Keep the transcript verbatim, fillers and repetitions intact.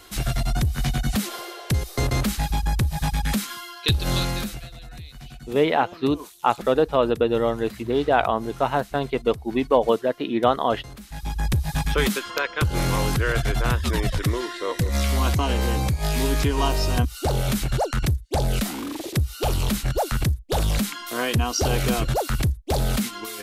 وی افزود افراد تازه به دوران رسیده‌ای در آمریکا هستند که به خوبی با قدرت ایران آشنا. So you said stack up and while there at the dance and you should move, so well, I thought I did. Move it to your left, Sam. Alright, now stack up.